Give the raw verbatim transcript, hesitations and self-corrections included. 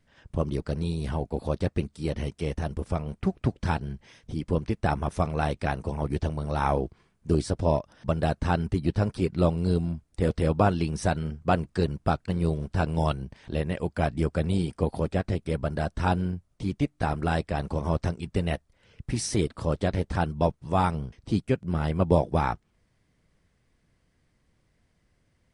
พร้อมเดียวกันนี้เฮาก็ขอจะเป็นเกียรติให้แก่ท่านผู้ฟังทุกๆท่านที่พร้อมติดตามรับฟังรายการของเฮาอยู่ทางเมืองลาวโดยเฉพาะบรรดาท่านที่อยู่ทางเขตลองงึมแถวๆบ้านลิงซันบ้านเกินปากกะยุงทางงอนและในโอกาสเดียวกันนี้ก็ขอจัดให้แก่บรรดาท่านที่ติดตามรายการของเฮาทางอินเทอร์เน็ตพิเศษขอจัดให้ท่านบ๊อบว่างที่จดหมายมาบอกว่า